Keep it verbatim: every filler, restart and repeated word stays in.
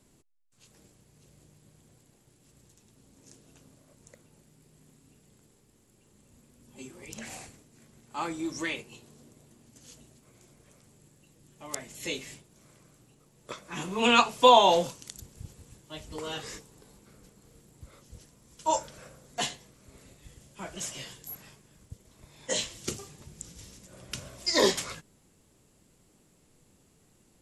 Are you ready? Are you ready? Alright, Faith. I will not fall like the last. Oh! Alright, let's go.